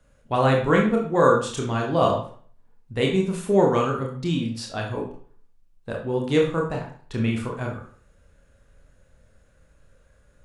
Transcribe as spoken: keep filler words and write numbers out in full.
While I bring but words to my love, they be the forerunner of deeds, I hope, that will give her back to me forever.